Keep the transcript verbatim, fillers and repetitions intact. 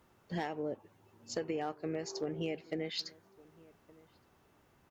"Tablet," said the alchemist when he had finished.